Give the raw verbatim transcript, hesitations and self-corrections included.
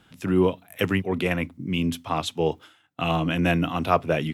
through every organic means possible. Um, and then on top of that, you